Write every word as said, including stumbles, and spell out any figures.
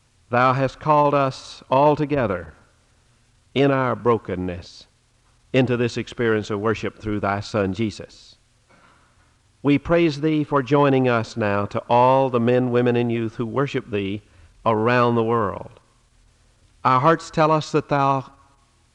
Thou hast called us all together in our brokenness into this experience of worship through thy Son, Jesus. We praise thee for joining us now to all the men, women, and youth who worship thee around the world. Our hearts tell us that thou